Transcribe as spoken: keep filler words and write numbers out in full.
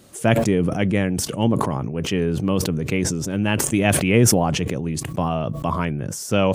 effective against Omicron, which is most of the cases. And that's the F D A's logic, at least, uh, behind this. So